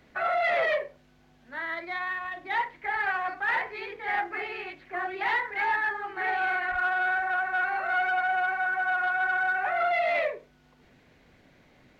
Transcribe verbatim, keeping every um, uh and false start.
Наля, дядька, пасіться бичком, я прямо маю.